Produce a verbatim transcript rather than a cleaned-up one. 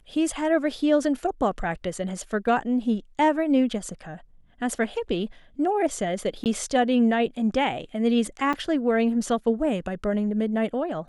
He's head over heels in football practice and has forgotten he ever knew Jessica. As for Hippie, Nora says that he's studying night and day and that he's actually worrying himself away by burning the midnight oil.